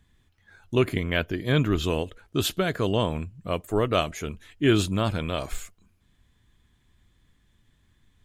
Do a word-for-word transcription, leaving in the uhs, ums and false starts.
Looking at the end result, the spec alone, up for adoption, is not enough.